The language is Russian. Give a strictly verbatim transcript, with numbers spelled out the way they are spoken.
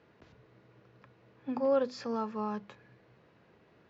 город салават